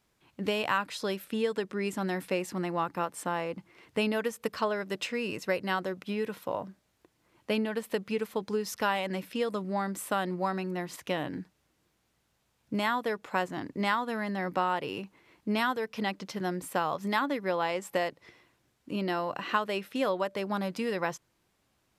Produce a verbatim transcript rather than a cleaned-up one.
They actually feel the breeze on their face when they walk outside. They notice the color of the trees. Right now they're beautiful. They notice the beautiful blue sky and they feel the warm sun warming their skin. Now they're present. Now they're in their body. Now they're connected to themselves. Now they realize that, you know, how they feel, what they want to do the rest.